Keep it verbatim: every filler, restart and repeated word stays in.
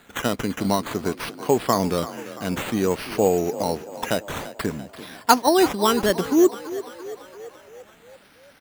Quentin Tomaksevich, co-founder and C F O of TextTim. I've always wondered who